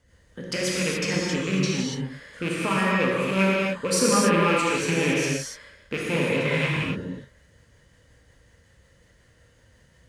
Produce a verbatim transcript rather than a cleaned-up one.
A desperate attempt to reach him, through fire or flood or some other monstrous menace, before it had happened.